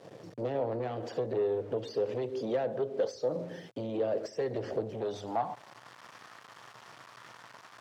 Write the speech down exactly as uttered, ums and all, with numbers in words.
mais on est en train de, d'observer qu'il y a d'autres personnes qui accèdent frauduleusement